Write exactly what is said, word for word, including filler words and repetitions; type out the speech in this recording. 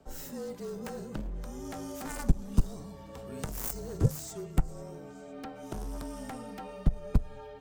fade away from your presence.